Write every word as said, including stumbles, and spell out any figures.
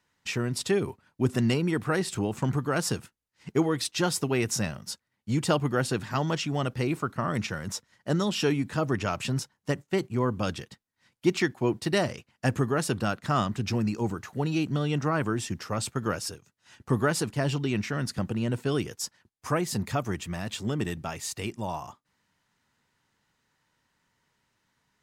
Insurance too, with the Name Your Price tool from Progressive. It works just the way it sounds. You tell Progressive how much you want to pay for car insurance, and they'll show you coverage options that fit your budget. Get your quote today at Progressive dot com to join the over twenty-eight million drivers who trust Progressive. Progressive Casualty Insurance Company and Affiliates. Price and coverage match limited by state law.